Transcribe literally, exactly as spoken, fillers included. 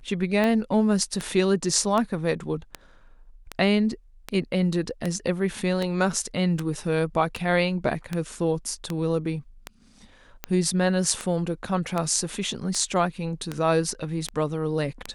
She began almost to feel a dislike of Edward, and it ended, as every feeling must end with her, by carrying back her thoughts to Willoughby, whose manners formed a contrast sufficiently striking to those of his brother-elect.